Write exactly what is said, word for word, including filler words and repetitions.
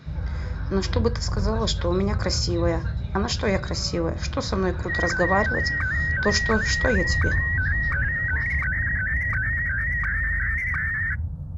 Ну, что бы ты сказала, что у меня красивая? А на что я красивая? Что со мной круто разговаривать? То, что, что я тебе?